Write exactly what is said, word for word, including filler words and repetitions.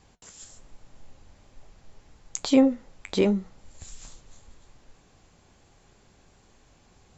тим тим